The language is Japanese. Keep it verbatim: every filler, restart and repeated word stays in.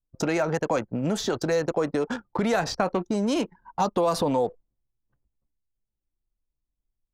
連れ上げてこい、主を連れてこいっていうクリアしたときに、あとはその